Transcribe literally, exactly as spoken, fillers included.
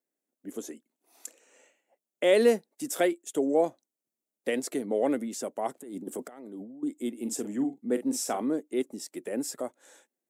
Vi får se. Alle de tre store danske morgenaviser bragte i den forgangne uge et interview med den samme etniske dansker,